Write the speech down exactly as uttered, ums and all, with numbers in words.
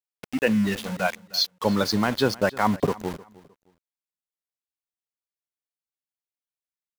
eren llegendaris, com les imatges de Camp Profund.